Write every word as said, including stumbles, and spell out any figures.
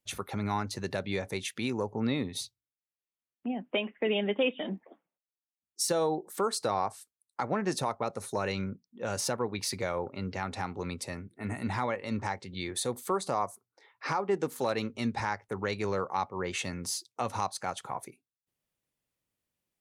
for coming on to the W F H B Local News. Yeah, thanks for the invitation. So first off, I wanted to talk about the flooding uh, several weeks ago in downtown Bloomington and, and how it impacted you. So first off, how did the flooding impact the regular operations of Hopscotch Coffee?